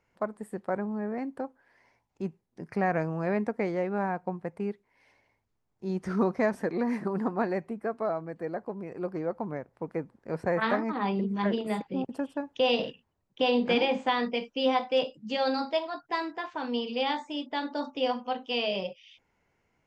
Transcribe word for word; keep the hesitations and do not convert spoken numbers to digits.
participar en un evento y claro, en un evento que ella iba a competir y tuvo que hacerle una maletica para meter la comida, lo que iba a comer, porque, o sea, es tan... Ah, esa- sí, imagínate. muchacha. Qué, qué Ajá. interesante. Fíjate, yo no tengo tanta familia así, tantos tíos, porque